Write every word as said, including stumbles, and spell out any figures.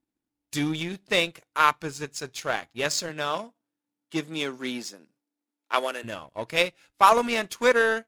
Do you think opposites attract? Yes or no? Give me a reason. I want to know, okay? Follow me on Twitter